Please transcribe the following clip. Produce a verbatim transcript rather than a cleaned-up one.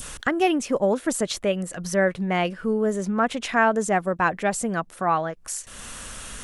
"I'm getting too old for such things," observed Meg, who was as much a child as ever about dressing up frolics.